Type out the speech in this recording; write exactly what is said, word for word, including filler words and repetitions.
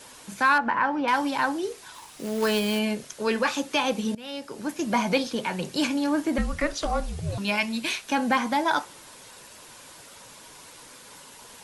صعب قوي قوي قوي. و... والواحد تعب هناك. بصي اتبهدلت يعني يعني بصي ده ما كانش عادي يعني، كان بهدله